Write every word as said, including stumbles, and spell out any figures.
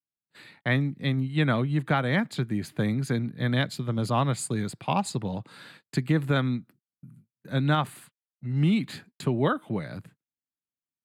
And and you know, you've got to answer these things and and answer them as honestly as possible to give them enough meat to work with